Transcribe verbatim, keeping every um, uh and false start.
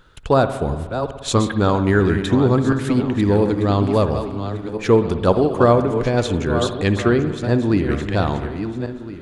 Platform, sunk now nearly two hundred feet below the ground level, showed the double crowd of passengers entering and leaving town.